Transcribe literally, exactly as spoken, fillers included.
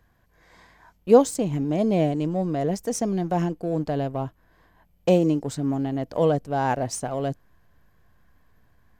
Jos siihen menee, niin mun mielestä semmoinen vähän kuunteleva, ei niinku semmoinen, että olet väärässä, olet